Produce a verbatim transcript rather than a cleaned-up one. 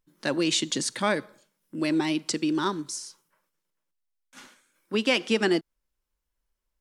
that we should just cope. We're made to be mums. We get given a